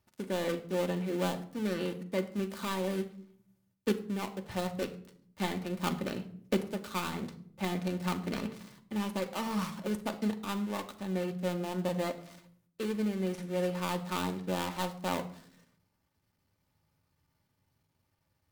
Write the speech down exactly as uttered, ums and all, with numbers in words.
the warden who worked for me said to me, Kylie, it's not the perfect parenting company. It's the kind parenting company. And I was like, oh, it was such an unlock for me to remember that even in these really hard times where I have felt